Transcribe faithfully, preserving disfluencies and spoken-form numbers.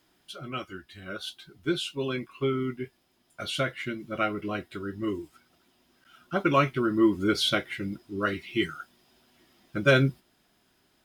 Another test. This will include a section that I would like to remove. I would like to remove this section right here. And then